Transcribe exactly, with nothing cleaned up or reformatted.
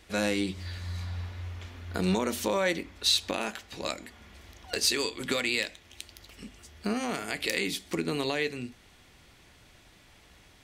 A, a modified spark plug. Let's see what we've got here. Oh, okay, he's put it on the lathe and